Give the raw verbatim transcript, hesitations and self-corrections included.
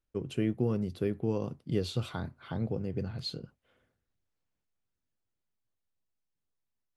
有追过，你追过也是韩韩国那边的还是？